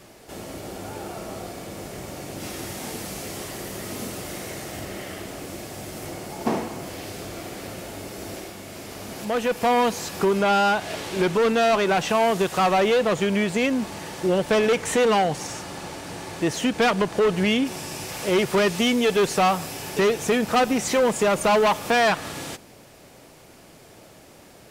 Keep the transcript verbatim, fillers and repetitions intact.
Moi, je pense qu'on a le bonheur et la chance de travailler dans une usine où on fait l'excellence, des superbes produits, et il faut être digne de ça. C'est une tradition, c'est un savoir-faire.